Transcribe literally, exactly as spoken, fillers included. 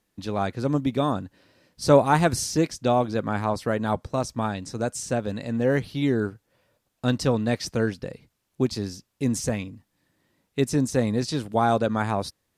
July because I'm going to be gone. So I have six dogs at my house right now, plus mine. So that's seven. And they're here until next Thursday, which is insane. It's insane. It's just wild at my house.